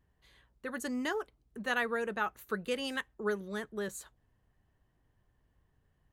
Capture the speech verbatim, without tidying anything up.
There was a note that I wrote about forgetting relentless